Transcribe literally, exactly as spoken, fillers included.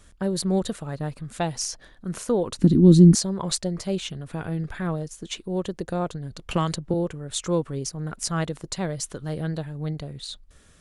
I was mortified, I confess, and thought that it was in some ostentation of her own powers that she ordered the gardener to plant a border of strawberries on that side of the terrace that lay under her windows.